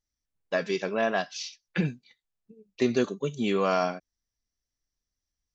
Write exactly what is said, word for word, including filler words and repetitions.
Tại vì thật ra là team tôi cũng có nhiều, à